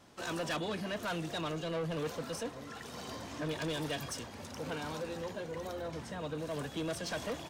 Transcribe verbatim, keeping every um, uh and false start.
আমরা যাবো ওইখানে প্রাণ দিতে, মানুষজন ওখানে ওয়েট করতেছে। আমি আমি আমি দেখাচ্ছি ওখানে আমাদের এই নৌকায় ঘোড়া নেওয়া হচ্ছে, আমাদের মোটামুটি টিম আছে সাথে।